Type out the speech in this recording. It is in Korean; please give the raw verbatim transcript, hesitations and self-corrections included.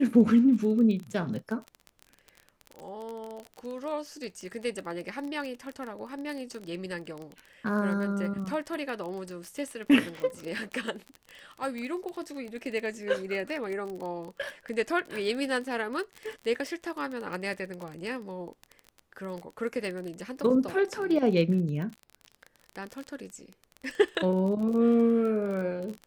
보고 있는 부분이 있지 않을까? 어, 그럴 수도 있지. 근데 이제 만약에 한 명이 털털하고 한 명이 좀 예민한 경우, 그러면 이제 아, 털털이가 너무 좀 스트레스를 받는 거지. 약간, 아, 왜 이런 거 가지고 이렇게 내가 지금 이래야 돼? 막 이런 거. 근데 털, 예민한 사람은 내가 싫다고 하면 안 해야 되는 거 아니야? 뭐, 그런 거. 그렇게 되면 이제 한도 넌 끝도 없지. 털털이야, 예민이야? 난 털털이지. 오,